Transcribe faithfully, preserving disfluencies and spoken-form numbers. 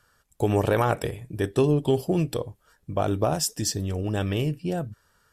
Como remate de todo el conjunto, Balbás diseñó una media